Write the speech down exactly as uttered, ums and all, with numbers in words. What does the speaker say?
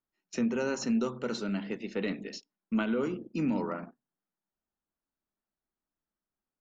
centradas en dos personajes diferentes, Malloy y Moran.